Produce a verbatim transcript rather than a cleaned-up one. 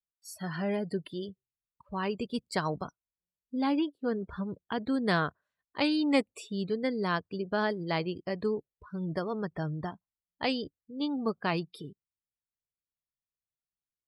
ꯁꯍꯔ ꯑꯗꯨꯒꯤ ꯈ꯭ꯋꯥꯏꯗꯒꯤ ꯆꯥꯎꯕ ꯂꯥꯏꯔꯤꯛ ꯌꯣꯟꯐꯝ ꯑꯗꯨꯅ ꯑꯩꯅ ꯊꯤꯗꯨꯅ ꯂꯥꯛꯂꯤꯕ ꯂꯥꯏꯔꯤꯛ ꯑꯗꯨ ꯐꯪꯗꯕ ꯃꯇꯝꯗ ꯑꯩ ꯅꯤꯡꯕ ꯀꯥꯏꯈꯤ꯫